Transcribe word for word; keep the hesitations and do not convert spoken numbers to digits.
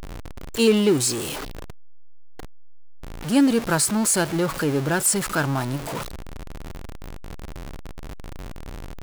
Иллюзии. Генри проснулся от легкой вибрации в кармане куртки.